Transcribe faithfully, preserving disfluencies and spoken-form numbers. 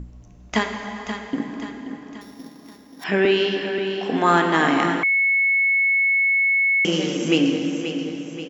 Hari Kumanaya Ming